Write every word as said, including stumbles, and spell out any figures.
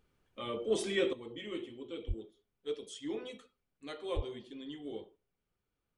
После этого берете вот эту вот, этот съемник, накладываете на него